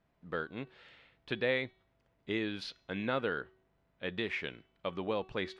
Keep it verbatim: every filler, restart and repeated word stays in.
Burton. Today is another edition of the Well Placed